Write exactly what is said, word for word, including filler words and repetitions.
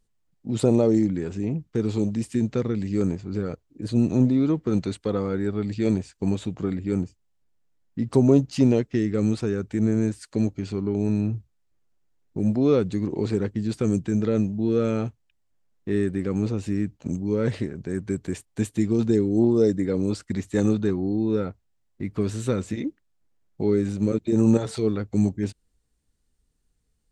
usan la Biblia, ¿sí? Pero son distintas religiones. O sea, es un, un libro, pero entonces para varias religiones, como subreligiones. Y como en China, que digamos allá tienen es como que solo un, un Buda, yo creo, o será que ellos también tendrán Buda, eh, digamos así, Buda de, de- de tes- testigos de Buda y digamos cristianos de Buda y cosas así, o es más bien una sola, como que es,